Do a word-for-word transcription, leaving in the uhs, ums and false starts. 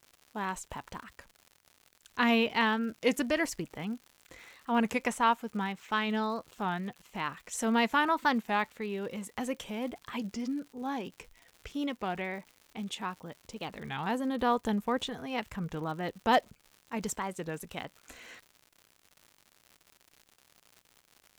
last pep talk. I um, it's a bittersweet thing. I want to kick us off with my final fun fact. So my final fun fact for you is, as a kid, I didn't like peanut butter and chocolate together. Now, as an adult, unfortunately, I've come to love it, but I despised it as a kid.